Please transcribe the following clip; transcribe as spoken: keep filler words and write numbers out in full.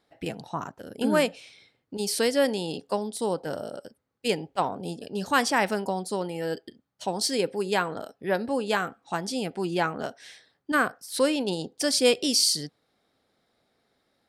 变化的，因为你随着你工作的变动，你你换下一份工作，你的同事也不一样了，人不一样，环境也不一样了，那所以你这些一时